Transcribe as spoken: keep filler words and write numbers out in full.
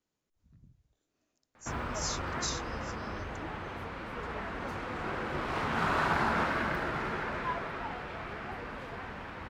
Сумасшедшая я это.